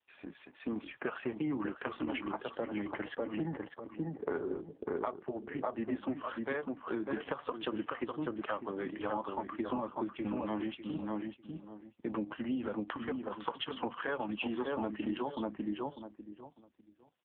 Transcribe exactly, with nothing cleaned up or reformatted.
c'est une super série où le personnage principal, Michael Scofield, euh, euh, a pour but d'aider son frère, euh, de le faire sortir de prison, car euh, il est rentré en prison à cause d'une injustice. Et donc lui, il va donc tout faire pour sortir son frère en utilisant son intelligence, son intelligence, son intelligence.